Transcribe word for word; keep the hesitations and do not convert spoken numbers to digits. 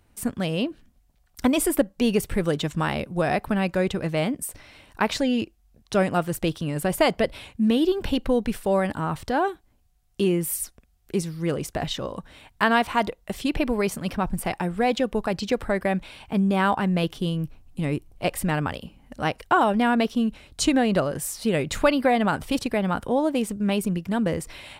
recently, and this is the biggest privilege of my work when I go to events, I actually don't love the speaking, as I said, but meeting people before and after is is really special. And I've had a few people recently come up and say, I read your book, I did your program, and now I'm making, you know, X amount of money. Like, oh, now I'm making two million dollars, you know, twenty grand a month, fifty grand a month, all of these amazing big numbers.